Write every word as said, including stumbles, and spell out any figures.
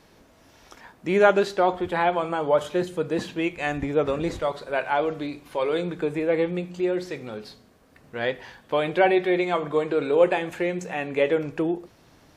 These are the stocks which I have on my watch list for this week, and these are the only stocks that I would be following because these are giving me clear signals, right? For intraday trading, I would go into lower time frames and get into